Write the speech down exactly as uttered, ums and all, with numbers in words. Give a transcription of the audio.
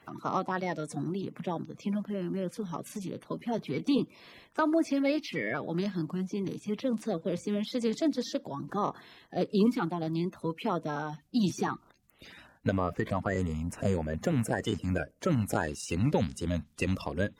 和澳大利亚的总理，不知道我们的听众朋友有没有做好自己的投票决定？到目前为止，我们也很关心哪些政策或者新闻事件，甚至是广告，呃，影响到了您投票的意向。那么非常欢迎您参与我们正在进行的正在行动节目节目讨论。